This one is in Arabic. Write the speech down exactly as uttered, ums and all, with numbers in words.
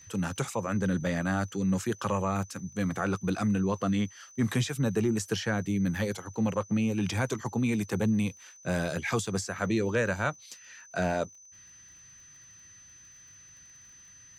وأنها تحفظ عندنا البيانات، وأنه في قرارات بما يتعلق بالأمن الوطني. ويمكن شفنا دليل استرشادي من هيئة الحكومة الرقمية للجهات الحكومية لتبني الحوسبة السحابية وغيرها.